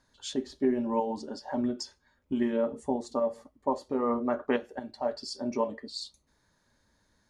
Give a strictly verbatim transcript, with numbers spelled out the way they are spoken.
Shakespearean roles as Hamlet, Lear, Falstaff, Prospero, Macbeth, and Titus Andronicus.